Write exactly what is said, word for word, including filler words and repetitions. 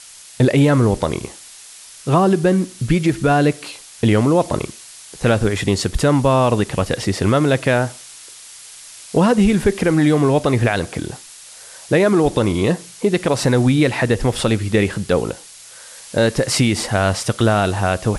الأيام الوطنية غالبا بيجي في بالك اليوم الوطني ثلاثة وعشرين سبتمبر، ذكرى تأسيس المملكة، وهذه هي الفكرة من اليوم الوطني في العالم كله. الأيام الوطنية هي ذكرى سنوية لحدث مفصلي في تاريخ الدولة، تأسيسها، استقلالها،